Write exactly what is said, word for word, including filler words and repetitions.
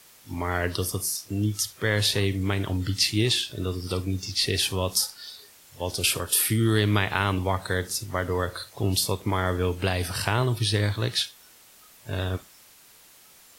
Maar dat dat niet per se mijn ambitie is. En dat het ook niet iets is wat, wat een soort vuur in mij aanwakkert. Waardoor ik constant maar wil blijven gaan of iets dergelijks. Uh,